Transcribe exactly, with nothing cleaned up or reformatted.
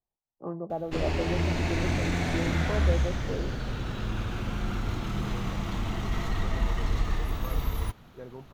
un lugar obligatorio que tienes el tiempo, debes de ir. ¿Y algún